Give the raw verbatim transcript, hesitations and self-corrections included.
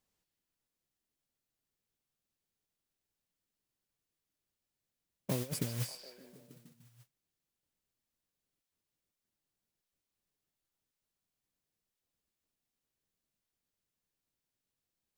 Oh, that's nice.